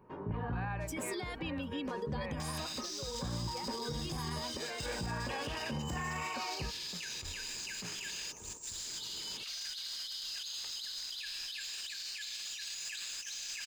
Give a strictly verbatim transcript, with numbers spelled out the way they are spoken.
जिसलै भी मिगी मददा दी